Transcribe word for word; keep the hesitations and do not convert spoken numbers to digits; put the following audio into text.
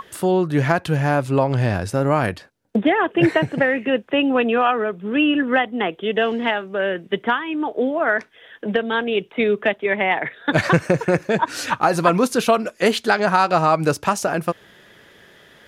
full, you had to have long hair. Is that right? Yeah, I think that's a very good thing when you are a real redneck. You don't have uh, the time or the money to cut your hair. Also man musste schon echt lange Haare haben, das passte einfach.